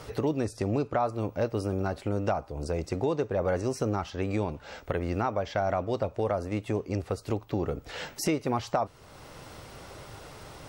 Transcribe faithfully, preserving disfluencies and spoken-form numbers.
Трудности мы празднуем эту знаменательную дату. За эти годы преобразился наш регион. Проведена большая работа по развитию инфраструктуры. Все эти масштабы